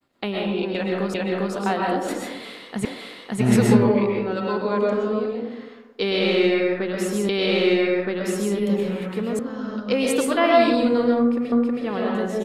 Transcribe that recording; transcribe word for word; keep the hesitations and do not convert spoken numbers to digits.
en gráficos, gráficos altos, así, así que supongo que no lo puedo jugar todavía. Eh, pero sí, de, eh, pero sí de terror. ¿Qué más? He visto por ahí uno que me, que me llama la atención.